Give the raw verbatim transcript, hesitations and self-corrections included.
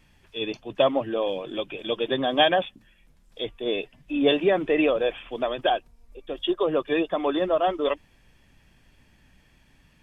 eh, discutamos lo, lo que lo que tengan ganas, este y el día anterior es fundamental. Estos chicos lo que hoy están volviendo, Hernán,